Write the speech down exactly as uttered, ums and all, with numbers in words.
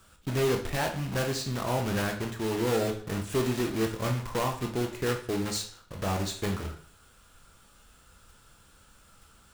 He made a patent medicine almanac into a roll and fitted it with unprofitable carefulness about his finger.